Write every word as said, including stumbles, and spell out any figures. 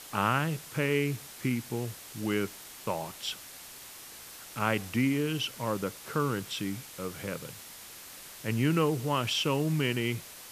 I pay people with thoughts. Ideas are the currency of heaven. And you know why so many